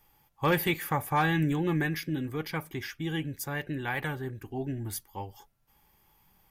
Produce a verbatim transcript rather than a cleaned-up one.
Häufig verfallen junge Menschen in wirtschaftlich schwierigen Zeiten leider dem Drogenmissbrauch.